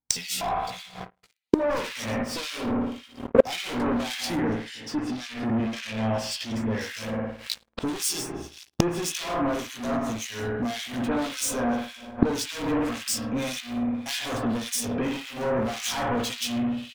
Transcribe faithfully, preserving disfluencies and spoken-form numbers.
And so I'm going to go back to your systematic review analysis piece there. So this is this is talking about the nomenclature. You're telling us that there's no difference in adverse events, the big word about hypotension